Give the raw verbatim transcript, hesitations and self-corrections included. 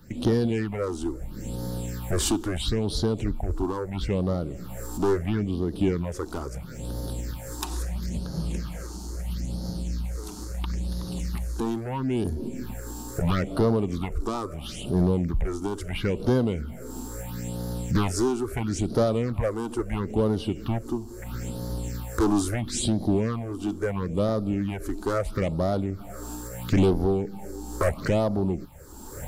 Quênia e Brasil. Instituição Centro Cultural Missionário. Bem-vindos aqui à nossa casa. Em nome da Câmara dos Deputados, em nome do presidente Michel Temer, desejo felicitar amplamente o Biocon Instituto pelos vinte e cinco anos de denodado e eficaz trabalho que levou a cabo no